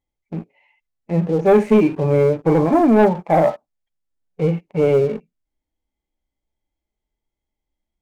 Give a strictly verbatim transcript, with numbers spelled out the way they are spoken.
Entonces sí, porque por lo menos a mí me gustaba. Este,